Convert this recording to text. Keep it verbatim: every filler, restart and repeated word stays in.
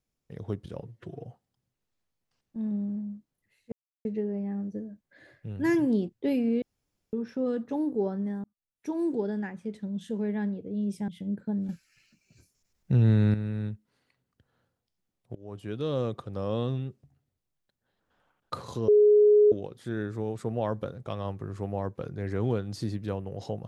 也会比较多。嗯，是这个样子的。嗯，那你对于比如说中国呢，中国的哪些城市会让你的印象深刻呢？嗯，我觉得可能可我是说说墨尔本，刚刚不是说墨尔本那人文气息比较浓厚嘛。